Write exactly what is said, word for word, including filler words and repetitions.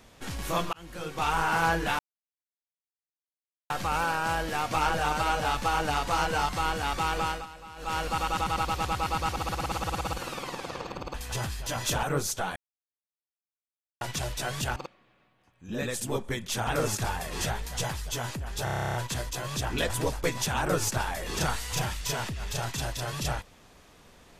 Vom Uncle Bala. Bala, bala, bala, bala, bala, bala, bala, Charo style. Cha cha cha. Let's whoop it Charo style. Cha cha cha cha cha cha cha. Let's whoop it Charo style. Cha cha cha cha cha cha cha.